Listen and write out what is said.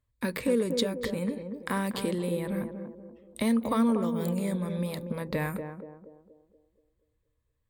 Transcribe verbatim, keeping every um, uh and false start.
Akello Jacklin a ki Lira, en kwano lok angea mamit mada.